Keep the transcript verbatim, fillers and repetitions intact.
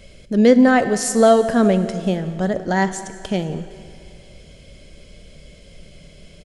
The midnight was slow coming to him, but at last it came.